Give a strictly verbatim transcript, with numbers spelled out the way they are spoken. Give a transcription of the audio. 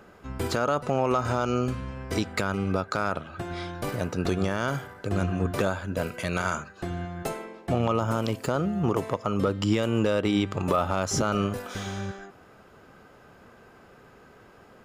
Cara pengolahan ikan bakar yang tentunya dengan mudah dan enak. Pengolahan ikan merupakan bagian dari pembahasan